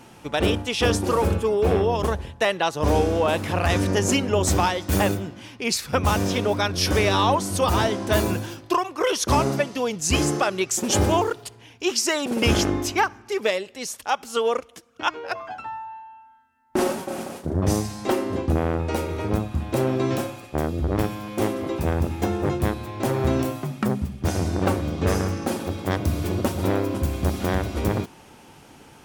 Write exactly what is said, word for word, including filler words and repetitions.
Kybernetische Struktur, denn dass rohe Kräfte sinnlos walten, ist für manche nur ganz schwer auszuhalten. Drum grüß Gott, wenn du ihn siehst beim nächsten Spurt. Ich seh ihn nicht, tja, die Welt ist absurd.